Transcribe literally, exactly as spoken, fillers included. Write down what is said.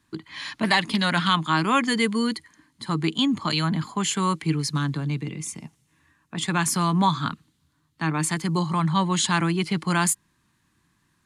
بود و در کنار هم قرار داده بود تا به این پایان خوش و پیروزمندانه برسه. و چه بسا ما هم در وسط بحران‌ها و شرایط پر از